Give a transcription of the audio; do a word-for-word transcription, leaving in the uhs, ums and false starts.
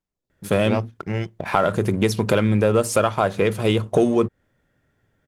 فاهم؟ بالظبط. مم. حركة الجسم والكلام من ده، ده الصراحة شايفها هي قوة